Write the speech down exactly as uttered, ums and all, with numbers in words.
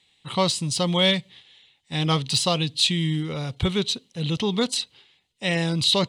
podcast in some way, and I've decided to uh, pivot a little bit and start